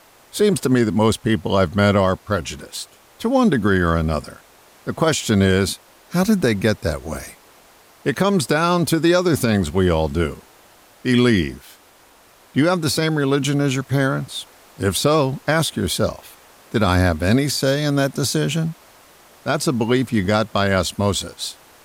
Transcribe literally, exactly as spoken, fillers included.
Seems to me that most people I've met are prejudiced, to one degree or another. The question is, how did they get that way? It comes down to the other things we all do. Believe. Do you have the same religion as your parents? If so, ask yourself, did I have any say in that decision? That's a belief you got by osmosis.